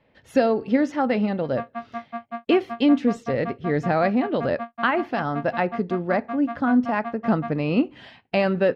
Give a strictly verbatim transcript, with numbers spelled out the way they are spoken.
So here's how they handled it. If interested, here's how I handled it. I found that I could directly contact the company and that